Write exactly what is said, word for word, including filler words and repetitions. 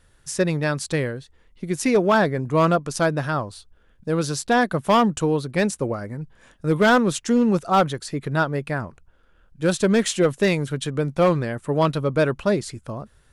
Sitting downstairs, he could see a wagon drawn up beside the house. There was a stack of farm tools against the wagon, and the ground was strewn with objects he could not make out. Just a mixture of things which had been thrown there for want of a better place, he thought.